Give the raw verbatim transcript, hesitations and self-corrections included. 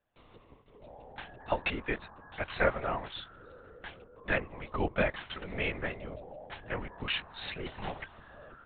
I'll keep it at seven hours. Then we go back to the main menu and we push sleep mode.